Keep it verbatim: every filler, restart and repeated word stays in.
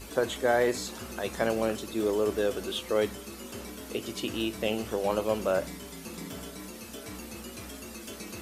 touch guys. I kind of wanted to do a little bit of a destroyed A T T E thing for one of them, but